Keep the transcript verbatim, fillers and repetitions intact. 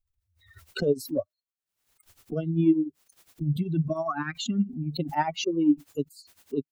Because, look, when you do the ball action, you can actually, it's it,